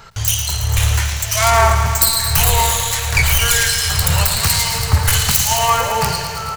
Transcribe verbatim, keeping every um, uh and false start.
Five, four, three, two, one.